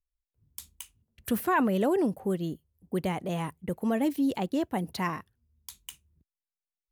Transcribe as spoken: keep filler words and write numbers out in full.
Tufa mai launin kore guda ɗaya da kuma rabi a gefenta.